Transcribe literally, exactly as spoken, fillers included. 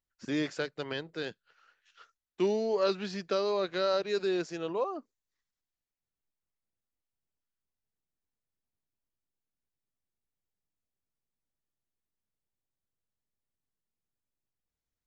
Sí, exactamente. ¿Tú has visitado acá área de Sinaloa?